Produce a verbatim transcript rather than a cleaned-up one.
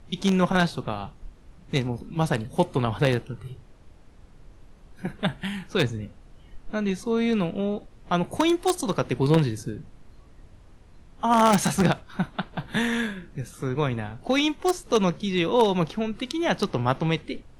遺金の話とか、ね、もうまさにホットな話題だったんで。そうですね。なんでそういうのを、あの、コインポストとかってご存知です？あー、さすが。すごいな。コインポストの記事を、まあ、基本的にはちょっとまとめて、